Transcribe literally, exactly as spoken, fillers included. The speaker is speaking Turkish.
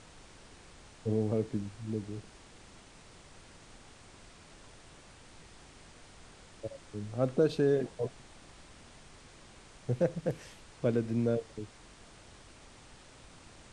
Tamam herkes dinledi. Hatta şey Paladinler